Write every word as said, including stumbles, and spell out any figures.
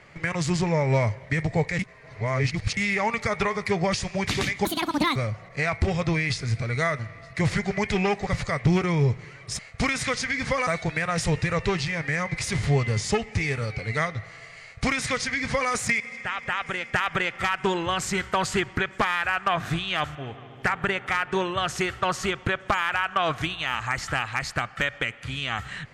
menos uso loló, bebo qualquer... E a única droga que eu gosto muito, que eu nem consigo é a porra do êxtase, tá ligado? Que eu fico muito louco com a ficar duro. Por isso que eu tive que falar, vai comer nas solteiras todinha mesmo, que se foda, solteira, tá ligado? Por isso que eu tive que falar assim. Tá, tá, bre, tá brecado o lance, então se prepara novinha, amor. Tá brecado o lance, então se prepara novinha. Arrasta, arrasta pepequinha.